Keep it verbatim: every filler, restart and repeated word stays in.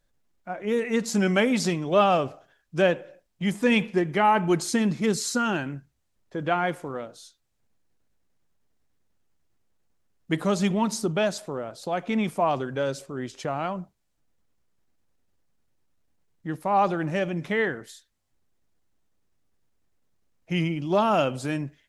Uh, it, it's an amazing love that you think that God would send His Son to die for us. Because He wants the best for us, like any father does for his child. Your Father in heaven cares. He loves and